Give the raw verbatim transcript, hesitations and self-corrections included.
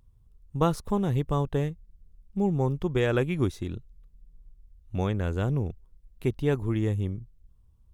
বাছখন আহি পাওঁতে মোৰ মনটো বেয়া লাগি গৈছিল। মই নাজানো কেতিয়া ঘূৰি আহিম।